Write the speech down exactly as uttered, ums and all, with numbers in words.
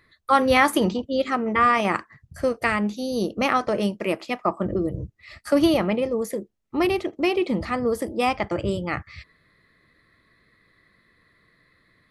ตอนเนี้ยสิ่งที่พี่ทำได้อ่ะคือการที่ไม่เอาตัวเองเปรียบเทียบกับคนอื่นคือพี่อ่ะไม่ได้รู้สึกไม่ได้ถึงไม่ได้ถึงขั้นรู้สึกแย่กับตัวเองอ่ะ